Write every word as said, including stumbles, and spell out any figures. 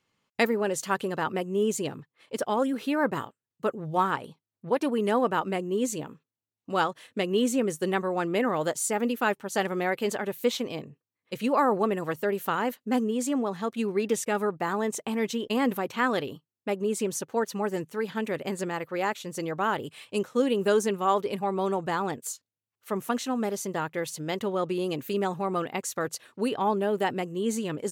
Everyone is talking about magnesium. It's all you hear about. But why? What do we know about magnesium? Well, magnesium is the number one mineral that seventy-five percent of Americans are deficient in. If you are a woman over thirty-five, magnesium will help you rediscover balance, energy, and vitality. Magnesium supports more than three hundred enzymatic reactions in your body, including those involved in hormonal balance. From functional medicine doctors to mental well-being and female hormone experts, we all know that magnesium is